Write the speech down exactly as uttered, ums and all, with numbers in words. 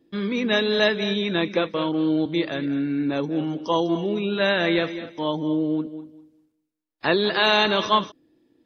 من الذين كفروا بأنهم قوم لا يفقهون الآن خف